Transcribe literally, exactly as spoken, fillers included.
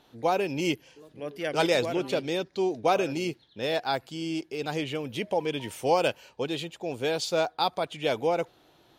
Guarani. Loteamento Aliás, Guarani. loteamento Guarani, né? Aqui na região de Palmeira de Fora, onde a gente conversa a partir de agora